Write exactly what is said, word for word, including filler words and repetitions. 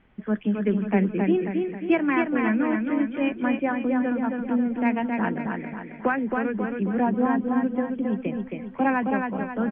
Working for the Wisconsin, iar mai apoi la nouăsprezece, magia învățătorul va putea întreaga sală, cu ajutorul de figura a doua zonă deosebite, Corala Giocoso,